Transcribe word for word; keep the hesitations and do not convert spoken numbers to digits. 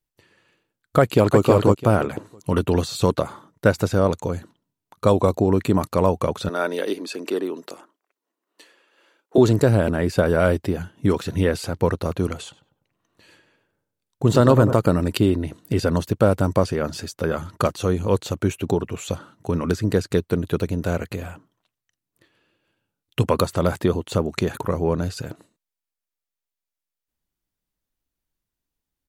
Kaikki alkoi kaatua päälle. Oli tulossa sota. Tästä se alkoi. Kaukaa kuului kimakka laukauksen ääni ja ihmisen kiljuntaa. Huusin kähäänä isää ja äitiä, juoksin hiessä portaat ylös. Kun sain oven takanani kiinni, isä nosti päätään pasianssista ja katsoi otsa pystykurtussa, kuin olisin keskeyttänyt jotakin tärkeää. Tupakasta lähti ohut savu kiehkurahuoneeseen.